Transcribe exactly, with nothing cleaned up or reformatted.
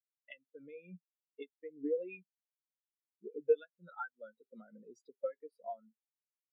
And for me, it's been really, the lesson that I've learned at the moment is to focus on